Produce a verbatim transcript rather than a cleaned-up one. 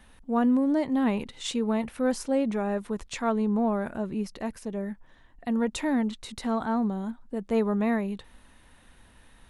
One moonlit night she went for a sleigh drive with Charlie Moore of East Exeter, and returned to tell Alma that they were married.